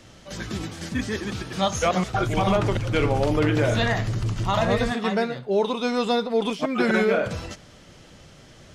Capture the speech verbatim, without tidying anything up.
Nasıl? Şu an ben tokatlıyorum ama onu da bil yani. Para verin. Ben ordur dövüyor zannettim. Ordur şimdi dövüyor.